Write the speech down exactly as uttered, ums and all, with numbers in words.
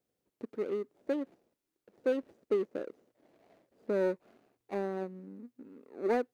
to create safe safe spaces. So um, what